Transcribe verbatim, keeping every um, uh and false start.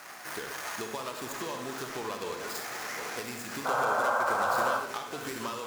lo cual asustó a muchos pobladores. El Instituto Geográfico Nacional ha confirmado